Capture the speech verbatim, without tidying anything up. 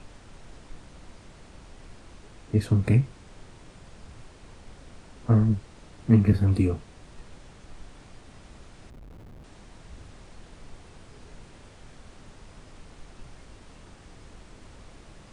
¿Eso qué? Ah, ¿en qué sentido?